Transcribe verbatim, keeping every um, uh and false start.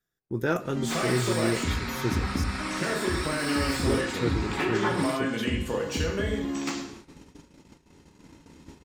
Without understanding the reaction of physics, carefully plan your installation. Keep in mind the need for a chimney,